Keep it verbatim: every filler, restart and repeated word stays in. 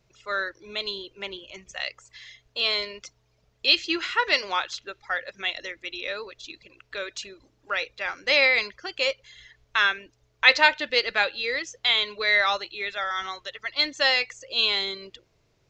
for many, many insects. And if you haven't watched the part of my other video, which you can go to right down there and click it, um, I talked a bit about ears and where all the ears are on all the different insects and